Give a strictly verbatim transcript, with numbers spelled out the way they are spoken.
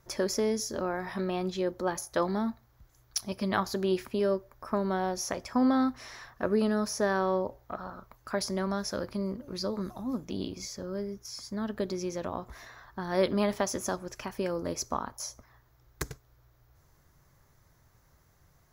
or hemangioblastoma. It can also be pheochromocytoma, a renal cell uh, carcinoma, so it can result in all of these. So it's not a good disease at all. Uh, it manifests itself with cafe au lait spots.